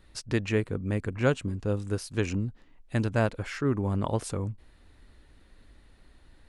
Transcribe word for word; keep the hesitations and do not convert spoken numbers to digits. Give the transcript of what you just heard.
did Jacob make a judgment of this vision, and that a shrewd one also.